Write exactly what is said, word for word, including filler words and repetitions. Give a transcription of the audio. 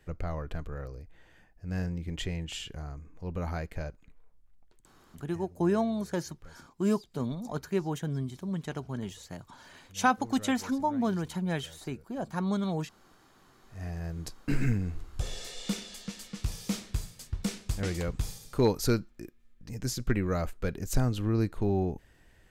of power temporarily. And then you can change um, a little bit of high cut. 그리고 고용 세습 의혹 등 어떻게 보셨는지도 문자로 보내주세요. 샤프 구칠삼공 번으로 참여하실 수 있고요. 단문은 오십. And there we go. Cool. So this is pretty rough, but it sounds really cool.